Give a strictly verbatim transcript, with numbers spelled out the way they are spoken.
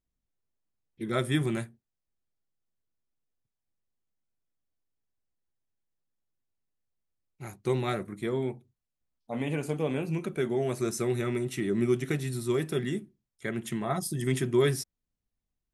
Jogar vivo, né? Ah, tomara, porque eu. A minha geração, pelo menos, nunca pegou uma seleção realmente. Eu me iludi com a de dezoito ali, que era no timaço, de vinte e dois.